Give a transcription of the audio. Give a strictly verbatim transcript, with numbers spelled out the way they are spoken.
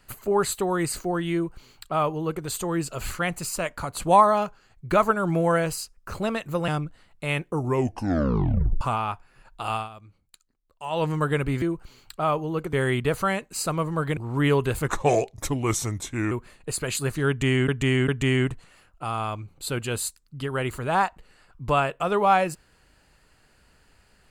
four stories for you. Uh, we'll look at the stories of František Kočvara, Gouverneur Morris, Clement Villam, and Oroku. Um, all of them are going to be view. Uh, we'll look at very different. Some of them are going to be real difficult to listen to, especially if you're a dude, a dude, a dude. Um, so just get ready for that. But otherwise,